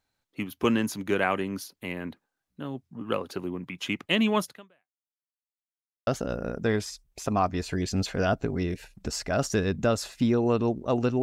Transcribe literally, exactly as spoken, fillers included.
He was putting in some good outings, and no, relatively wouldn't be cheap. And he wants to come back. Uh, there's some obvious reasons for that that we've discussed. It, it does feel a little, a little